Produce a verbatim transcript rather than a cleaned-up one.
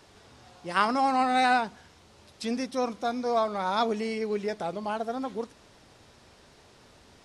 ಯಾವನೋ ಚಿಂದಿ ಚೋರ್ ತಂದು ಅವನು ಆ ಹುಲಿ ಹುಲಿ ಅಂತ ಅದು ಮಾಡಿದ್ರೆ ಗುರ್ತು